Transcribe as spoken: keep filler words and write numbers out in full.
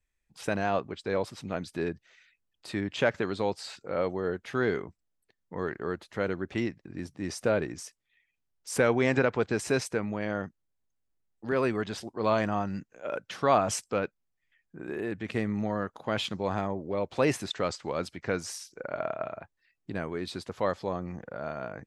sent out, which they also sometimes did, to check that results uh, were true, or or to try to repeat these these studies. So we ended up with this system where really we're just relying on uh, trust, but it became more questionable how well placed this trust was, because uh, you know, it's just a far-flung uh,